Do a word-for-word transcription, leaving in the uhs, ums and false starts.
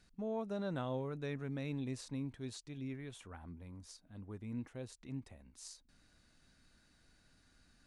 More than an hour they remain listening to his delirious ramblings, and with interest intense.